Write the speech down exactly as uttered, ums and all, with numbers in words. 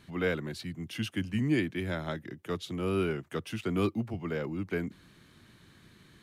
upopulær, eller man siger, den tyske linje i det her har gjort, sådan noget, gjort Tyskland noget upopulær ude blandt